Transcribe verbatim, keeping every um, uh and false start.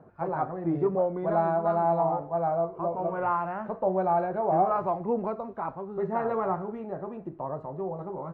เขาหลับสี่ชั่วโมงมีเวลาเวลาเราเวลาเราเขาตรงเวลานะเขาตรงเวลาแล้วเขาบอกเวลาสองทุ่มเขาต้องกลับเขาคือไม่ใช่แล้วเวลาเขาวิ่งเนี่ยเขาวิ่งติดต่อกันสองชั่วโมงแล้วเขาบอกว่า